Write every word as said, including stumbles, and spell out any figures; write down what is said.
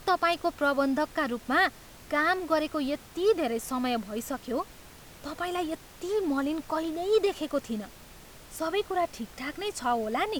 तपाईँको प्रबन्धकका रूपमा काम गरेको यति धेरै समय भइसक्यो, तपाईँलाई यति मलिन कहिल्यै देखेको थिइनँ। सबै कुरा ठिकठाक नै छ होला नि?